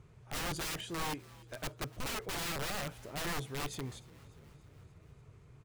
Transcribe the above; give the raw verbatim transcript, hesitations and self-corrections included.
I was actually, at the point where I left, I was racing